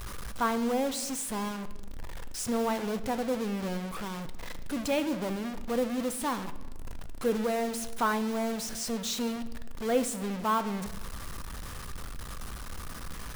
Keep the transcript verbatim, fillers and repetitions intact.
Fine words she said. Snow White looked out of the window and cried, "Good day, women, what have you to sell?" "Good wares, fine wares," said she, "laces and bobbins